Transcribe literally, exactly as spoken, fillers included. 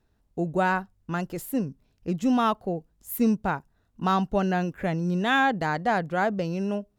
Ogua, mankesim, ejumako, simpa, mamponankran nyinaa daadaa driver yi no